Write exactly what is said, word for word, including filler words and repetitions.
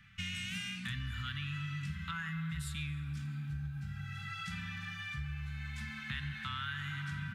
And honey, I miss you. And I'm